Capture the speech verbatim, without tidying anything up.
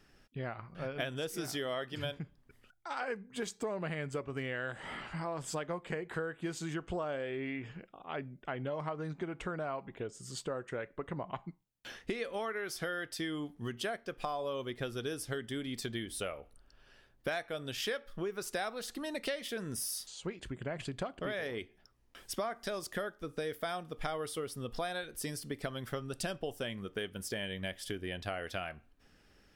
Yeah. Uh, and this yeah. is your argument? I'm just throwing my hands up in the air. It's like, okay, Kirk, this is your play. I I know how things are going to turn out because it's a Star Trek, but come on. He orders her to reject Apollo because it is her duty to do so. Back on the ship, we've established communications. Sweet, we can actually talk to Hooray. people. Spock tells Kirk that they found the power source in the planet. It seems to be coming from the temple thing that they've been standing next to the entire time.